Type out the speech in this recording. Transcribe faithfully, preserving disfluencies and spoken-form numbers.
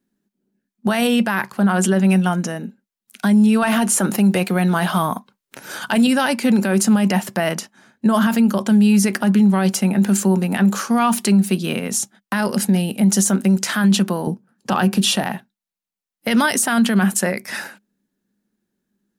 Way back when I was living in London, I knew I had something bigger in my heart. I knew that I couldn't go to my deathbed, not having got the music I'd been writing and performing and crafting for years out of me into something tangible that I could share. It might sound dramatic,